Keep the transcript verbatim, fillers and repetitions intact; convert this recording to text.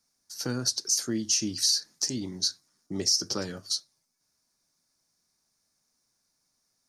First three Chiefs teams miss the playoffs.